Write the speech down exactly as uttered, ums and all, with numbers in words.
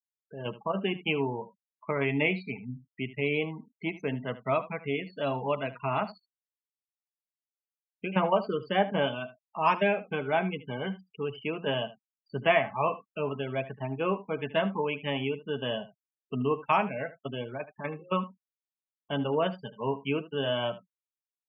the positive correlation between different properties of order class. You can also set uh, other parameters to show the style of the rectangle. For example, we can use the blue color for the rectangle and also use the